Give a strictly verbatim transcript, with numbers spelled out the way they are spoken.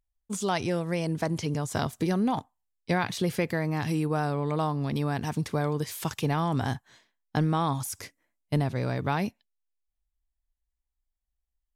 It's like you're reinventing yourself, but you're not. You're actually figuring out who you were all along when you weren't having to wear all this fucking armour and mask in every way, right?